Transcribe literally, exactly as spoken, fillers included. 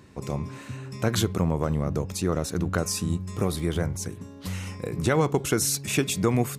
o tom także promowaniu adopcji oraz edukacji prozwierzęcej. Działa poprzez sieć domów